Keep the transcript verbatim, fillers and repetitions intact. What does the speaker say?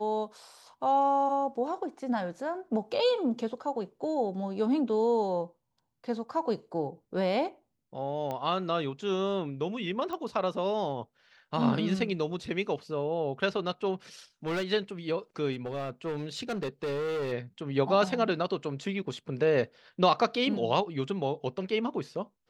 어, 뭐 하고 있지, 나 요즘? 뭐 게임 계속 하고 있고, 뭐 여행도 계속 하고 있고. 왜? 어, 아, 나 요즘 너무 일만 하고 살아서, 응, 아, 인생이 응, 너무 재미가 없어. 그래서 나 좀, 몰라, 이젠 좀, 여, 그, 뭐가, 좀 시간 낼 때, 좀 어, 여가 어, 생활을 나도 좀 즐기고 싶은데, 너 아까 게임, 응. 어, 요즘 뭐, 어떤 게임 하고 있어?